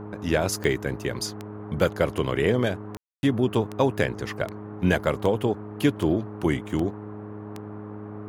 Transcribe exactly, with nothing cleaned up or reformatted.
ją skaitantiems. Bet kartu norėjome, ji būtų autentiška, nekartotų kitų puikių